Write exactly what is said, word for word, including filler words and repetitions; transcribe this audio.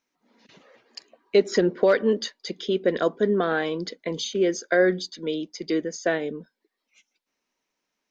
It's important to keep an open mind, and she has urged me to do the same.